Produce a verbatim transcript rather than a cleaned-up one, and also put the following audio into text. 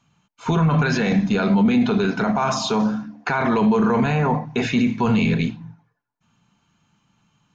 Furono presenti al momento del trapasso Carlo Borromeo e Filippo Neri.